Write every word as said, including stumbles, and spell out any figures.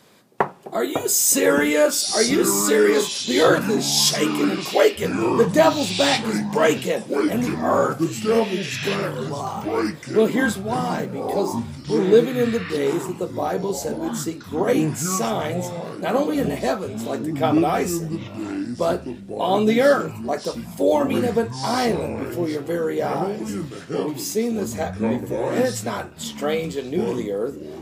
Are you serious? Are you serious? The earth is shaking and quaking. The devil's back is breaking. And the earth is going to lie. Well, here's why. Because we're living in the days that the Bible said we'd see great signs, not only in the heavens, like the comet Ison, but on the earth, like the forming of an island before your very eyes. We've seen this happen before, and it's not strange and new to the earth.